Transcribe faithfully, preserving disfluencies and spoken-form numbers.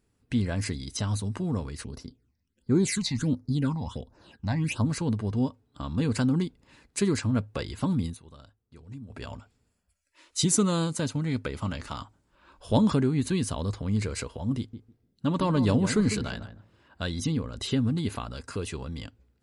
必然是以家族部落为主体。由于石器重、医疗落后，男人长寿的不多啊，没有战斗力，这就成了北方民族的有利目标了。其次呢，再从这个北方来看啊，黄河流域最早的统一者是黄帝。那么到了尧舜时代呢，啊，已经有了天文历法的科学文明。